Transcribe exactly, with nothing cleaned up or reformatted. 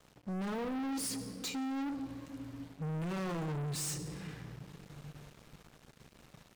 nose to nose.